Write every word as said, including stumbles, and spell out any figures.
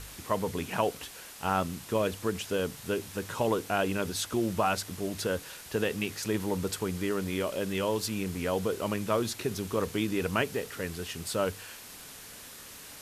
probably helped um, guys bridge the the, the college, uh, you know, the school basketball to, to that next level in between there and the and the Aussie N B L. But I mean, those kids have got to be there to make that transition. So